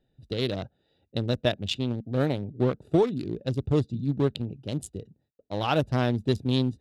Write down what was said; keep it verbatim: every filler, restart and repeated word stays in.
data and let that machine learning work for you as opposed to you working against it. A lot of times this means